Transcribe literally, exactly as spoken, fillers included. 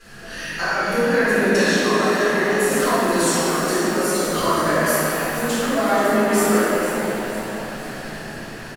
Uh, you'll connect an additional layer here. This is called the disjunctive list of context, which provides maybe some